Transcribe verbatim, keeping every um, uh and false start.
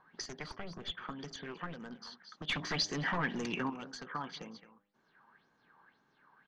are distinguished from literary elements which exist inherently in works of writing.